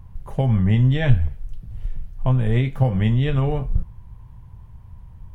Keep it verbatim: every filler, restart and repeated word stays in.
Kominje. Han er i Kominje nå.